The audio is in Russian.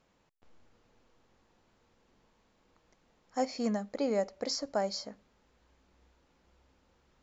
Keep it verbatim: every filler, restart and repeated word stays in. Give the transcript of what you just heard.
афина привет просыпайся